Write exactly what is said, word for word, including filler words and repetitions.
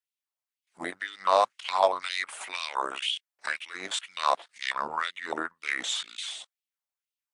We do not pollinate flowers, at least not on a regular basis.